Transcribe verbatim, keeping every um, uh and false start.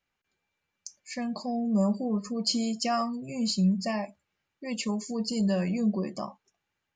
深空门户初期将运行在月球附近的运轨道。